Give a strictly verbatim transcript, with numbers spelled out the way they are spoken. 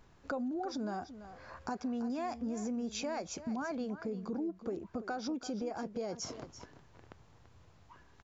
Можно от меня не замечать маленькой группой «Покажу тебе опять».